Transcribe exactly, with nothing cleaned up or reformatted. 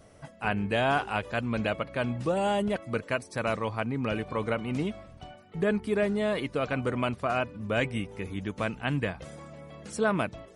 Anda akan mendapatkan banyak berkat secara rohani melalui program ini, dan kiranya itu akan bermanfaat bagi kehidupan Anda. Selamat